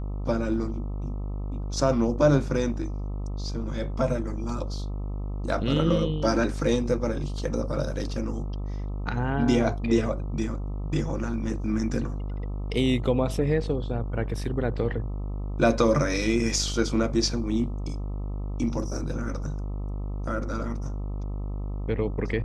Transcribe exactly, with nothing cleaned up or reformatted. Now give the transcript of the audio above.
para los, o sea, no para el frente, sino es para los lados. Ya para, lo, Mm, para el frente, para la izquierda, para la derecha, no. ah, Dia, ok. dia- dia- diagonalmente no. ¿Y cómo haces eso? O sea, ¿para qué sirve la torre? La torre es, es una pieza muy i- importante, la verdad. La verdad, la verdad. Pero ¿por qué?